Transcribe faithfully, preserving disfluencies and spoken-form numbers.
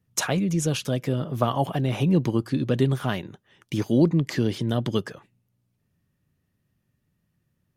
Teil dieser Strecke war auch eine Hängebrücke über den Rhein, die Rodenkirchener Brücke.